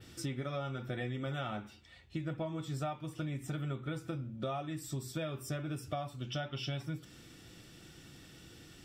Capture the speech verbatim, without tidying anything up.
igrala na terenima na Adi. Hitna pomoć i zaposleni Crvenog krsta dali su sve od sebe da spasu dečaka šesnaest